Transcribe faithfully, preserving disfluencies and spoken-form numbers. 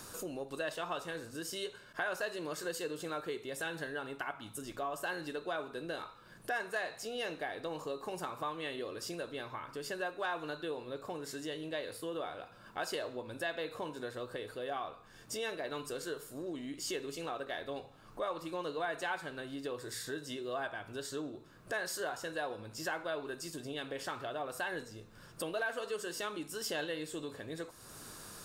附魔不再消耗天使之息，还有赛季模式的亵渎辛劳可以叠三成，让你打比自己高三十级的怪物等等啊。但在经验改动和控场方面有了新的变化，就现在怪物呢对我们的控制时间应该也缩短了，而且我们在被控制的时候可以喝药了。经验改动则是服务于亵渎辛劳的改动，怪物提供的额外加成呢依旧是十级额外 百分之十五， 但是啊现在我们击杀怪物的基础经验被上调到了三十级。总的来说就是相比之前练习速度肯定是